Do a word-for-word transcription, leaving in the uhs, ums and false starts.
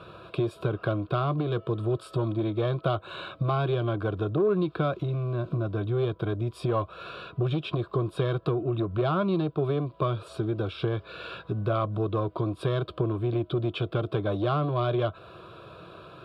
Orkester Cantabile pod vodstvom dirigenta Marjana Gardadolnika in nadaljuje tradicijo božičnih koncertov v Ljubljani. Naj povem pa seveda še, da bodo koncert ponovili tudi četrtega januarja.